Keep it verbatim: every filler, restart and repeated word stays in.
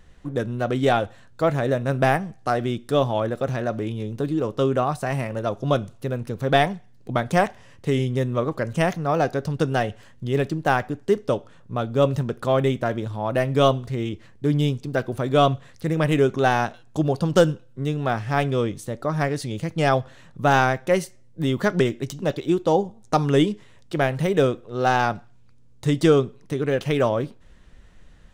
quyết định là bây giờ có thể là nên bán, tại vì cơ hội là có thể là bị những tổ chức đầu tư đó xả hàng lên đầu của mình, cho nên cần phải bán. Một bạn khác thì nhìn vào góc cạnh khác, nói là cái thông tin này nghĩa là chúng ta cứ tiếp tục mà gom thêm Bitcoin đi, tại vì họ đang gom thì đương nhiên chúng ta cũng phải gom. Cho nên mà thì được là cùng một thông tin nhưng mà hai người sẽ có hai cái suy nghĩ khác nhau, và cái điều khác biệt đó chính là cái yếu tố tâm lý. Các bạn thấy được là thị trường thì có thể thay đổi,